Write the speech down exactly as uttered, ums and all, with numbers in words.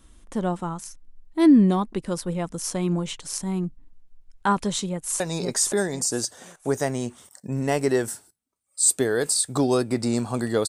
of us, and not because we have the same wish to sing. After she had any experiences with any negative spirits, Gula, Gadim, Hungry Ghosts,